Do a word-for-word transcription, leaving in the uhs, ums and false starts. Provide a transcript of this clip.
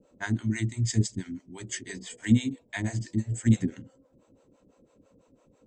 an operating system which is free as in freedom.